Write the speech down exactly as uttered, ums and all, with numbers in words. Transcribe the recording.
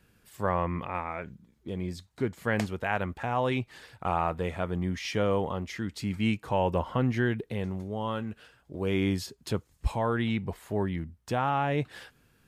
from, uh, and he's good friends with Adam Pally. Uh, they have a new show on True T V called one hundred and one Ways to Party Before You Die.